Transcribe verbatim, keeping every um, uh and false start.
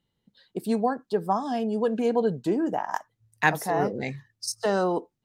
If you weren't divine, you wouldn't be able to do that. Absolutely. Okay? So